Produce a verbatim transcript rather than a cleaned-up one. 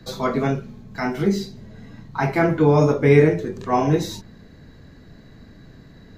forty-one countries. I come to all the parents with promise.